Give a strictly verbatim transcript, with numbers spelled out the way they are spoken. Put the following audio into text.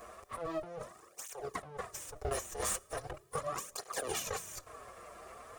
humble, simple, submissive, and ostentatious.